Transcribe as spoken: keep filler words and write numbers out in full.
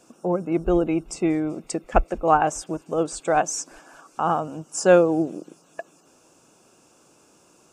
or the ability to, to cut the glass with low stress. Um, so